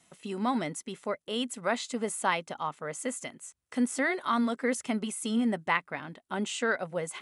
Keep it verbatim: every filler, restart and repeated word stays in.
a few moments before aides rush to his side to offer assistance. Concerned onlookers can be seen in the background, unsure of what is happening.